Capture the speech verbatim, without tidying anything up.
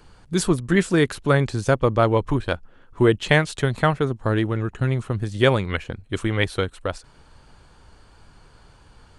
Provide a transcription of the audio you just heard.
This was briefly explained to Zeppa by Wapoota, who had chanced to encounter the party when returning from his yelling mission, if we may so express it.